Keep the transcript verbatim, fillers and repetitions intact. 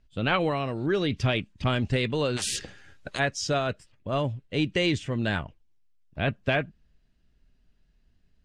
So now we're on a really tight timetable. As that's, uh, well, eight days from now. That, that,